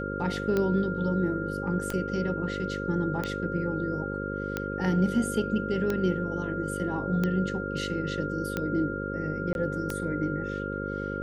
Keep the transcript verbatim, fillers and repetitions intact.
Başka yolunu bulamıyoruz. Anksiyeteyle başa çıkmanın başka bir yolu yok. E, nefes teknikleri öneriyorlar mesela. Onların çok işe yaşadığı söylenir, e, yaradığı söylenir.